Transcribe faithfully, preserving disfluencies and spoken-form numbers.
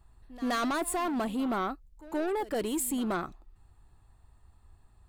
नामाचा महिमा कोण करी सीमा.